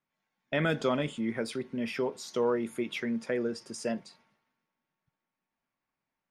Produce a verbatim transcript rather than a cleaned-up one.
Emma Donoghue has written a short story featuring Taylor's descent.